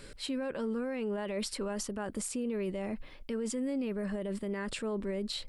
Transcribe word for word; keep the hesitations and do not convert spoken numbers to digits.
She wrote alluring letters to us about the scenery there. It was in the neighborhood of the Natural Bridge.